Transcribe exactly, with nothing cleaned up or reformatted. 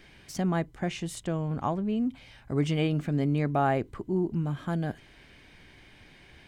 semi-precious stone olivine originating from the nearby Pu'u Mahana